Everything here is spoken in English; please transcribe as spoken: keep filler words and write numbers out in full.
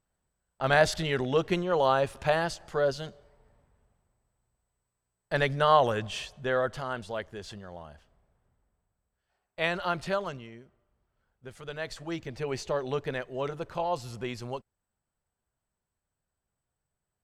I'm asking you to look in your life, past, present, and acknowledge there are times like this in your life. And I'm telling you that for the next week, until we start looking at what are the causes of these and what